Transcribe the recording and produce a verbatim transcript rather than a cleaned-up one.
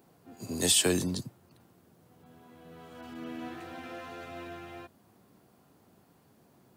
Ne söyledin?